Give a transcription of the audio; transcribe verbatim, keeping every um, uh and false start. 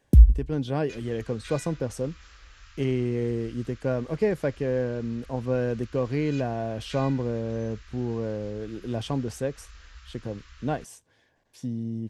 Il était plein de gens, il y avait comme soixante personnes. Et il était comme, OK, fait que euh, on va décorer la chambre euh, pour euh, la chambre de sexe. J'étais comme, nice. Puis